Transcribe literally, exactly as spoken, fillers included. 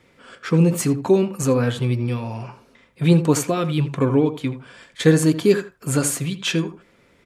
що вони цілком залежні від нього. Він послав їм пророків, через яких засвідчив,